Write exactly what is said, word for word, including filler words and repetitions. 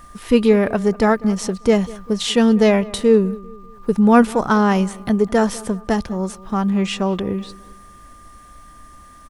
figure of the darkness of death was shown there too, with mournful eyes and the dust of battles upon her shoulders.